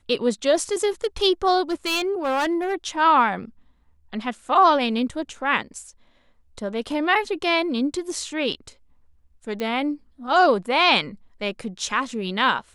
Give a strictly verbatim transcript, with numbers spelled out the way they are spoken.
It was just as if the people within were under a charm, and had fallen into a trance, till they came out again into the street. For then, oh then, they could chatter enough.